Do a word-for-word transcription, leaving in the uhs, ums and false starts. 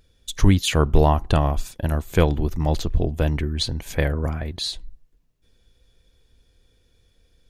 Streets are blocked off and are filled with multiple vendors and fair rides.